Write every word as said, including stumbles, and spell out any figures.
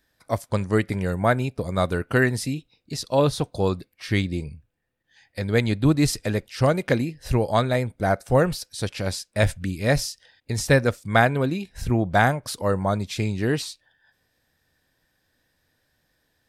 of converting your money to another currency is also called trading. And when you do this electronically through online platforms such as F B S, instead of manually through banks or money changers,